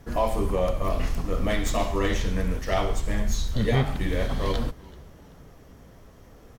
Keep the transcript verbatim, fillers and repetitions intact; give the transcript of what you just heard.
Off of uh, uh, the maintenance operation and the travel expense. Mm-hmm. Yeah, I can do that probably.